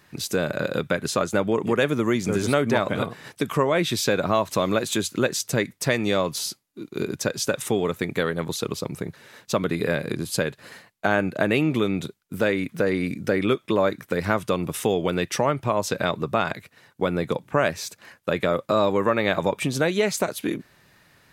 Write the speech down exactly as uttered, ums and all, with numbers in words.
Uh, better sides. Now, wh- whatever the reason, there's no doubt that, that Croatia said at halftime, let's just let's take ten yards uh, t- step forward. I think Gary Neville said or something. Somebody uh, said, and and England they they they looked like they have done before when they try and pass it out the back when they got pressed. They go, oh, we're running out of options now. Yes, that's.